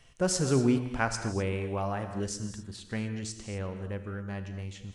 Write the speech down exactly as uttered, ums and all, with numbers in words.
Thus has a week passed away while I have listened to the strangest tale that ever imagination